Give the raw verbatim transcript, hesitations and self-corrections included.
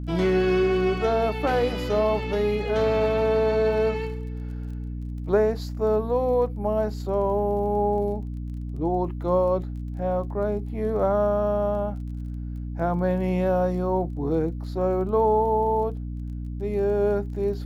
knew the face of the earth. Bless the Lord, my soul. Lord God, how great you are. How many are your works, O Lord? The earth is